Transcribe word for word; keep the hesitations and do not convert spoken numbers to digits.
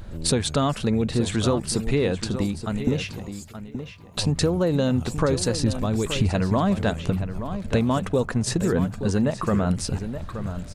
So startling would his results appear to the uninitiated. Until they learned the processes by which he had arrived at them, they might well consider him as a necromancer.